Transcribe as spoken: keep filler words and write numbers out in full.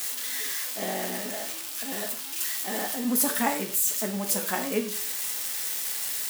المتقاعد المتقاعد